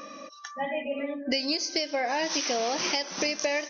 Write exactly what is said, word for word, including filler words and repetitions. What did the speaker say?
The newspaper article had prepared